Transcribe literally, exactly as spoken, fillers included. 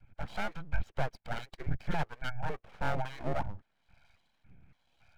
I sent the dispatch back to the cabin and wrote the following order.